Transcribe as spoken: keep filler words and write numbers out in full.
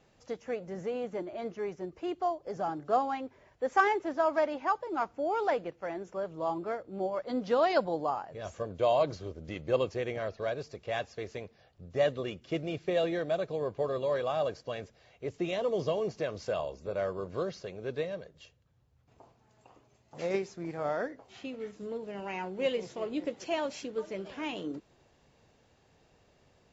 to treat disease and injuries in people is ongoing. The science is already helping our four-legged friends live longer, more enjoyable lives. Yeah, from dogs with debilitating arthritis to cats facing deadly kidney failure, medical reporter Lori Lyle explains it's the animal's own stem cells that are reversing the damage. Hey, sweetheart. She was moving around really slow. You could tell she was in pain.